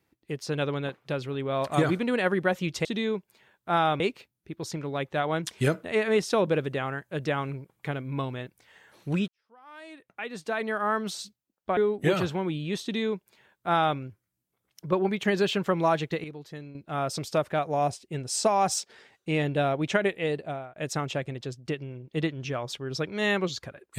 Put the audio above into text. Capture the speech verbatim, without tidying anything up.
it's another one that does really well. Uh, yeah. We've been doing Every Breath You Take to do. Um, make people seem to like that one. Yep. I mean, it's still a bit of a downer, a down kind of moment. We tried I Just Died in Your Arms, by, which yeah. is one we used to do. Um, but when we transitioned from Logic to Ableton, uh, some stuff got lost in the sauce, and uh, we tried it at uh, at Soundcheck, and it just didn't it didn't gel. So we were just like, man, we'll just cut it.